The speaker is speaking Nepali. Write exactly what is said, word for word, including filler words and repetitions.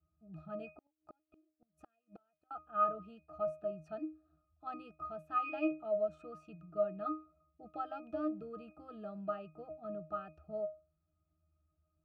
भनेको कति उचाइबाट आरोही खस्दैछन् अनि खसाइलाई अवशोषित गर्न उपलब्ध दोरीको लम्बाइको अनुपात हो।